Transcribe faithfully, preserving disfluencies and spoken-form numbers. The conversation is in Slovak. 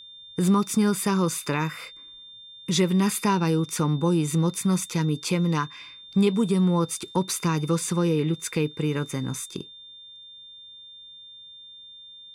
Zmocnil sa ho strach, že v nastávajúcom boji s mocnosťami temna nebude môcť obstáť vo svojej ľudskej prirodzenosti.